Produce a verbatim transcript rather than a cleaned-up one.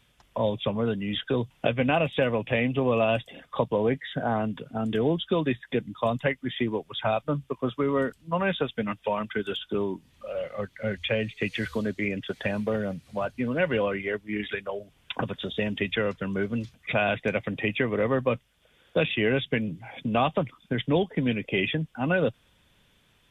all summer, the new school. I've been at it several times over the last couple of weeks, and, and the old school used to get in contact to see what was happening, because we were none of us has been informed who the school uh, or our child's teacher is going to be in September and what. You know, every other year we usually know if it's the same teacher, if they're moving class to a different teacher, whatever. But this year it's been nothing. There's no communication. And now